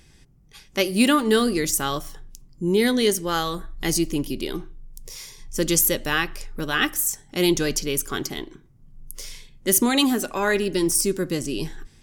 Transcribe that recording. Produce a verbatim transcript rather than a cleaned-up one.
that you don't know yourself nearly as well as you think you do. So just sit back, relax, and enjoy today's content. This morning has already been super busy.